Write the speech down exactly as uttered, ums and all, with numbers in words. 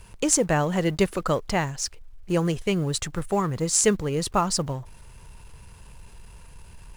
Isabelle had a difficult task. The only thing was to perform it as simply as possible.